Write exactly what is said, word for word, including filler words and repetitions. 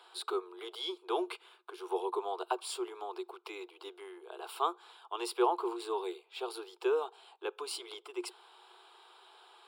C'est comme Ludi, donc, que je vous recommande absolument d'écouter du début à la fin, en espérant que vous aurez, chers auditeurs, la possibilité d'expérimenter.